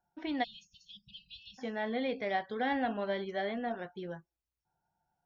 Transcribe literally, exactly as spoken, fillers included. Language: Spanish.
Finalística Internacional de Literatura en la modalidad de narrativa.